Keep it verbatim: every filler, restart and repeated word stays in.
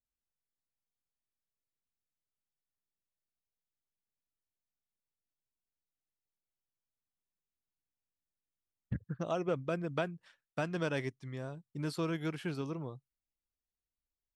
Harbiden ben de ben ben de merak ettim ya. Yine sonra görüşürüz, olur mu?